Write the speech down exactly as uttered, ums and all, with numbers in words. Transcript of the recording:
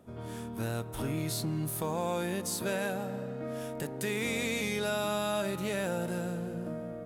Hvad er prisen for et sværd, der deler et hjerte?